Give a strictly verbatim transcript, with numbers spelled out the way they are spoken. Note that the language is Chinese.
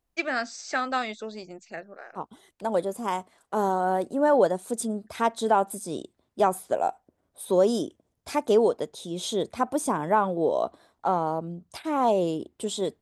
基本上相当于说是已经猜出来了。好，那我就猜，呃，因为我的父亲他知道自己要死了，所以他给我的提示，他不想让我，呃，太就是